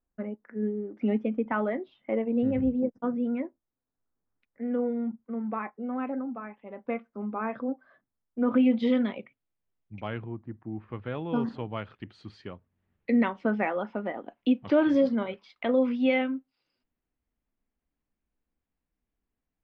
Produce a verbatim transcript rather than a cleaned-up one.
que tinha oitenta e tal anos, era velhinha, uhum. vivia sozinha num, num bairro, não era num bairro, era perto de um bairro no Rio de Janeiro. Um bairro tipo favela uhum. ou só bairro tipo social? Não, favela, favela. E okay. todas as noites ela ouvia